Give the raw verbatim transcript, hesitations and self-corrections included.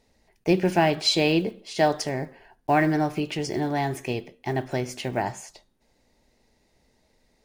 They provide shade, shelter, ornamental features in a landscape, and a place to rest.